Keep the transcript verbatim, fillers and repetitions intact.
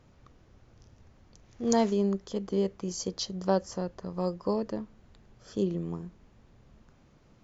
новинки две тысячи двадцатого года фильмы